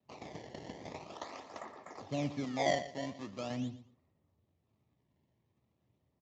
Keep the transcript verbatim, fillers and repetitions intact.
Thank you, Mark. Thank you, Damon.